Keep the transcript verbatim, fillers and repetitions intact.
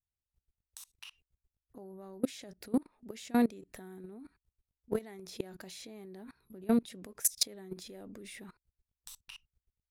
Obubaho bushatu bw'eshonda itaano bw'erangi ya kashenda buri omu kibokisi ky'erangi ya bujwa.